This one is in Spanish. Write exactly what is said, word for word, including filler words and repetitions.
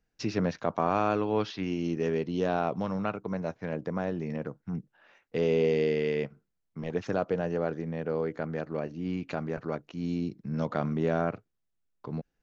si se me escapa algo, si debería, bueno, una recomendación, el tema del dinero. Mm. Eh, ¿merece la pena llevar dinero y cambiarlo allí, cambiarlo aquí, no cambiar? ¿Cómo?